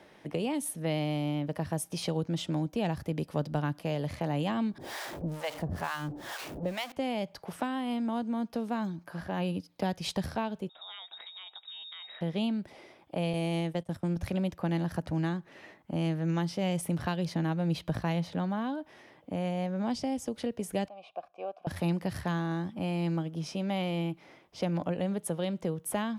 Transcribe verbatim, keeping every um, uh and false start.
לגייס, ו... וככה עשיתי שירות משמעותי, הלכתי בעקבות ברק לחיל הים, וככה, באמת תקופה מאוד מאוד טובה, ככה, תיודעת, השתחררתי, אחרים, ואנחנו מתחילים להתכונן לחתונה, וממש שמחה ראשונה במשפחה יש לומר, וממש סוג של פסגת המשפחתיות, והחיים ככה מרגישים שהם עולים וצברים תאוצה,